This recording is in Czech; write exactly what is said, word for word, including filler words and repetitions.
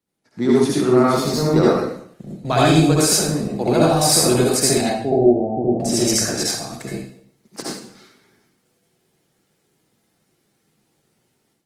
Výrobci pro nás nic neudělali. Mají vůbec podle vás lidovci nějakou moci získat ze zpátky?